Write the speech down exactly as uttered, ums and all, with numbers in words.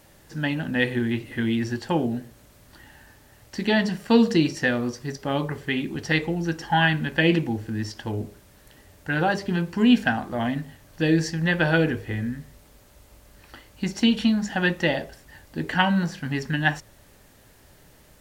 may not know who he, who he is at all. To go into full details of his biography would take all the time available for this talk, but I'd like to give a brief outline for those who've never heard of him. His teachings have a depth that comes from his monastic